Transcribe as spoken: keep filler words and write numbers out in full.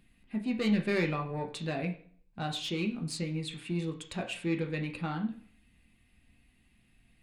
"Have you been a very long walk today?" asked she, on seeing his refusal to touch food of any kind.